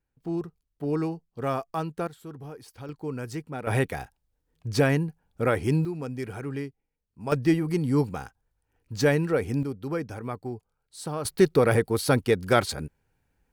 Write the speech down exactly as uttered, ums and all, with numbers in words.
पुर, पोलो र अन्तरसुर्भ स्थलको नजिकमा रहेका जैन र हिन्दू मन्दिरहरूले मध्ययुगीन युगमा जैन र हिन्दू दुवै धर्मको सहअस्तित्व रहेको सङ्केत गर्छन्।